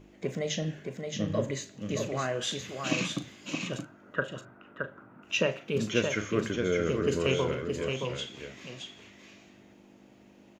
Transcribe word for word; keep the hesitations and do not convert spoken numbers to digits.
definition definition mm-hmm. of this these mm-hmm. wires these wires just just just, just check this just check refer this, to just the, this table uh, these yes, tables right, yeah. yes